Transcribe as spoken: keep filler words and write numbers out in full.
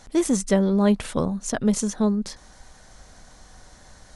"This is delightful," said Missus Hunt.